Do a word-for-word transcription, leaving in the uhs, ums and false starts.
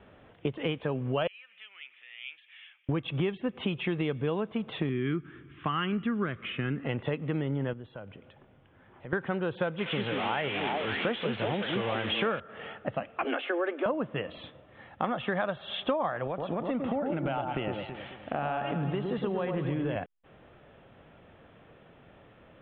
It's, it's a way of doing things which gives the teacher the ability to find direction and take dominion of the subject. Have you ever come to a subject and you say, I, especially as a homeschooler, I'm sure, it's like, I'm not sure where to go with this. I'm not sure how to start. What's, what's important about this? Uh, this is a way to do that.